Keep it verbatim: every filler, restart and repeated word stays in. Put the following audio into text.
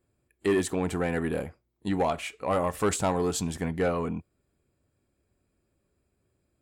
it is going to rain every day. You watch. Our, our first time we're listening is going to go, and